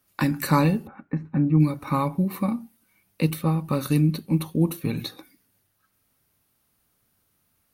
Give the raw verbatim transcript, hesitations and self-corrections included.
Ein Kalb ist ein junger Paarhufer, etwa bei Rind und Rotwild.